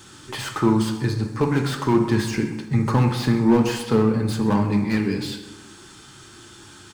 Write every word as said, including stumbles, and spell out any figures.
Schools is the public school district encompassing Rochester and surrounding areas.